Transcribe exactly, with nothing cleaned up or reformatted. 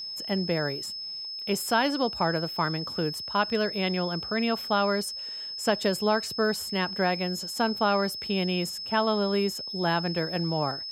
and berries. A sizable part of the farm includes popular annual and perennial flowers such as larkspur, snapdragons, sunflowers, peonies, calla lilies, lavender, and more.